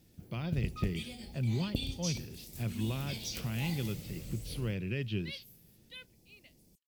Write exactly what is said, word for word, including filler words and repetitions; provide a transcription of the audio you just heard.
by their teeth, and white pointers have large triangular teeth with serrated edges.